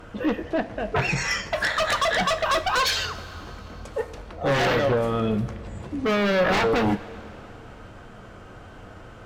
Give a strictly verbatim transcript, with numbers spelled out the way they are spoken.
Oh my god. Bro,